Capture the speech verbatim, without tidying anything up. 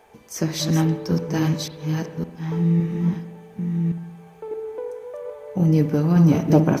coś nam tutaj u nie było? Nie, dobra.